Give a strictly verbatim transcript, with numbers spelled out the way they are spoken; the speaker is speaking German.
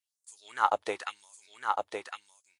Corona-Update am Morgen. Corona-Update am Morgen.